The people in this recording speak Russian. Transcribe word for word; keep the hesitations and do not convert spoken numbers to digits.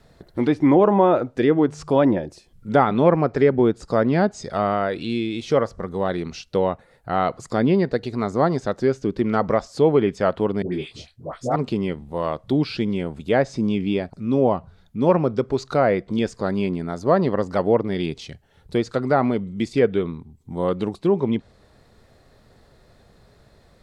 Ну, то есть норма требует склонять. Да, норма требует склонять. И еще раз проговорим, что склонение таких названий соответствует именно образцовой литературной речи. В Останкине, в Тушине, в Ясеневе. Но норма допускает не склонение названий в разговорной речи. То есть, когда мы беседуем друг с другом, не